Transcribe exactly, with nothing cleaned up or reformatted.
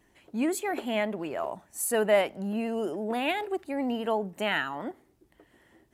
Use your hand wheel so that you land with your needle down